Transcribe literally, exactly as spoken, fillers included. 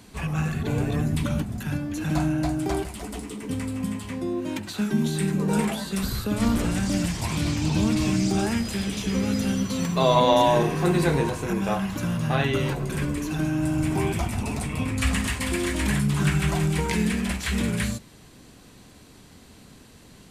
할 말이란 것 같아. 정신없이 쏟아내고 모든 말들 주워 던진 어... 컨디션 괜찮습니다. 하이.